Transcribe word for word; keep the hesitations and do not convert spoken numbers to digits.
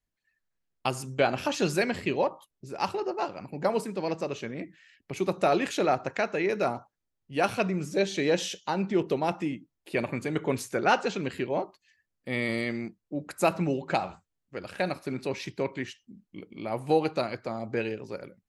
אז בהנחה שזה מחירות, זה אחלה דבר, אנחנו גם עושים טובה לצד השני, פשוט התהליך של העתקת הידע, יחד עם זה שיש אנטי-אוטומטי, כי אנחנו נמצאים בקונסטלציה של מחירות, הוא קצת מורכב, ולכן אנחנו צריכים למצוא שיטות לעבור את ה-barriers האלה.